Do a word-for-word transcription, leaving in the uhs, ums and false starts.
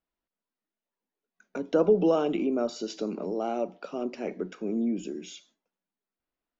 A double-blind email system allowed contact between users.